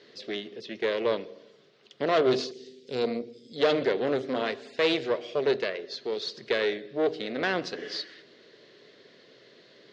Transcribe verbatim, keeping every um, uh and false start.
as we, as we go along. When I was um, younger, one of my favourite holidays was to go walking in the mountains.